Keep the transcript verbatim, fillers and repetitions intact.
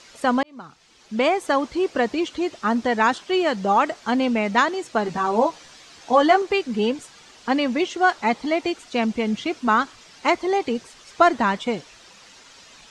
સમયમાં બે સૌથી પ્રતિષ્ઠિત આંતરરાષ્ટ્રીય દોડ અને મેદાની સ્પર્ધાઓ, ઓલિમ્પિક ગેમ્સ અને વિશ્વ એથ્લેટિક્સ ચેમ્પિયનશિપમાં એથ્લેટિક્સ સ્પર્ધા છે.